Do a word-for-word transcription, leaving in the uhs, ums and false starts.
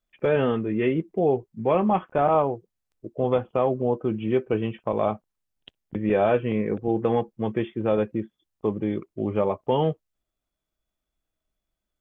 esperando. E aí, pô, bora marcar ou ou conversar algum outro dia pra gente falar de viagem. Eu vou dar uma, uma pesquisada aqui sobre o Jalapão.